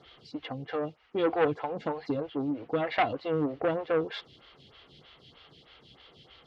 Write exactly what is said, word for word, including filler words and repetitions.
启程车，越过重重险阻与关哨，进入光州市。